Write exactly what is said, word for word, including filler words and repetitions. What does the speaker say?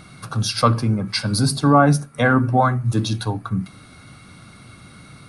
Constructing a transistorized airborne digital computer.